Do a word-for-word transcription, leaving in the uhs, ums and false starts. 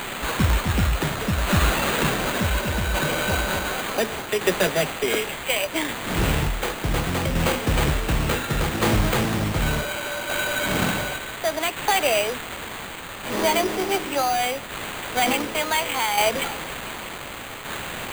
Let's take this at next speed. Okay. So the next part is, sentences of yours running through my head.